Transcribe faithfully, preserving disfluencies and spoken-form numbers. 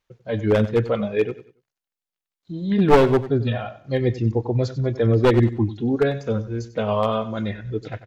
ayudante de panadero. Y luego pues ya me metí un poco más como en temas de agricultura, entonces estaba manejando tractores